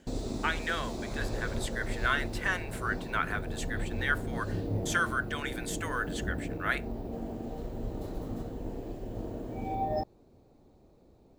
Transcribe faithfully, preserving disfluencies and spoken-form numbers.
I know it doesn't have a description. I intend for it to not have a description. Therefore, server, don't even store a description, right?